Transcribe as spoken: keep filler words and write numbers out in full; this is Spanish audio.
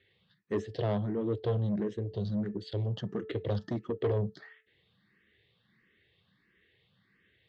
Este trabajo lo hago todo en inglés, entonces me gusta mucho porque practico, pero